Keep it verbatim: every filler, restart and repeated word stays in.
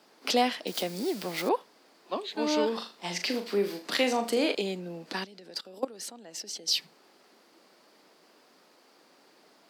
Claire et Camille, bonjour. Bonjour. Bonjour. Est-ce que vous pouvez vous présenter et nous parler de votre rôle au sein de l'association ?